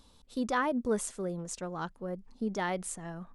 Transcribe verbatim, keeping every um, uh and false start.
He died blissfully, Mister Lockwood. He died so.